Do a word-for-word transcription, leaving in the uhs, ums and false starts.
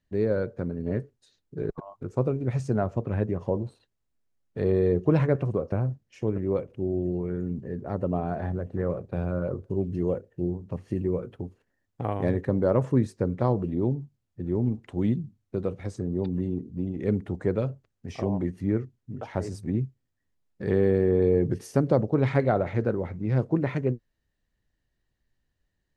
اللي هي الثمانينات. الفترة دي بحس انها فترة هادية خالص. آه، كل حاجة بتاخد وقتها، الشغل ليه وقته، القعدة مع أهلك ليه وقتها، الخروج ليه وقته، الترفيه ليه وقته. اه. يعني كان بيعرفوا يستمتعوا باليوم. اليوم طويل، تقدر تحس ان اليوم ليه ليه قيمته كده، مش يوم اه. بيطير ده مش حقيقي. حاسس بيه. آه، بتستمتع بكل حاجة على حدة لوحديها، كل حاجة